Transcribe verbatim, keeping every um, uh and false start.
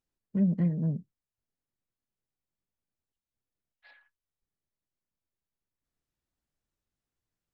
うんうんうん。